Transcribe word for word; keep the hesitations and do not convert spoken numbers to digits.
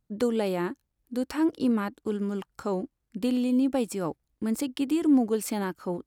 दौलाया दुथां इमाद उल मुल्कखौ दिल्लीनि बायजोआव मोनसे गिदिर मुगल सेनाखौ